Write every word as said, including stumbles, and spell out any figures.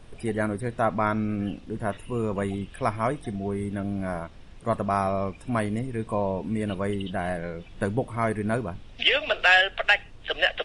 chỉ rằng chơi ta ban đối thật vừa vậy khá hỏi chỉ mùi nâng rồi ta bà thay này rồi có miền ở vậy đại tới bốc hai rồi nói bạn. Dưới mình đại bắt đạch